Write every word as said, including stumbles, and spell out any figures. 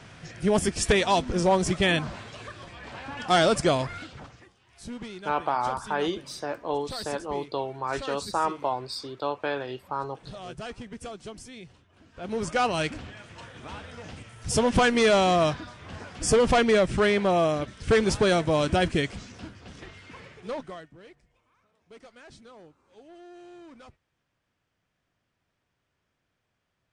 He wants to stay up as long as he can. All right, let's go. 阿爸喺石澳石澳度買咗三磅士多啤梨返屋企。Dive kick beats out jump C. That move's godlike. Someone find me a, someone find me a frame, uh, frame display of uh, dive kick. No guard break. Wake up mash? No. Ooh, no.